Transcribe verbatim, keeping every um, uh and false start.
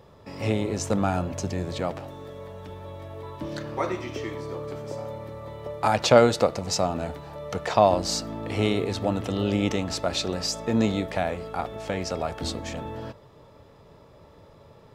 He is the man to do the job. Why did you choose Doctor Fasano? I chose Doctor Fasano because he is one of the leading specialists in the U K at vaso liposuction.